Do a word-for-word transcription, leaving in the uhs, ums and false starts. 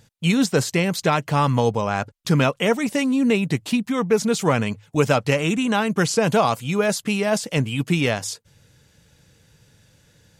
Use the Stamps dot com mobile app to mail everything you need to keep your business running with up to eighty-nine percent off U S P S and U P S.